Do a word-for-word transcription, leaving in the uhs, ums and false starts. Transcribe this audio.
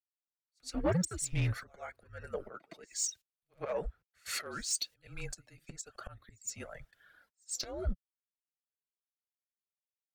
So what does this mean for Black women in the workplace? Well, first, it means that they face a concrete ceiling. Still